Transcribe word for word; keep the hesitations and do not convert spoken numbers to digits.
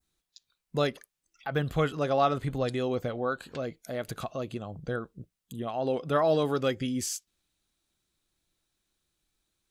like I've been pushed, like a lot of the people I deal with at work, like I have to call, like, you know, they're, you know, all over, they're all over like the East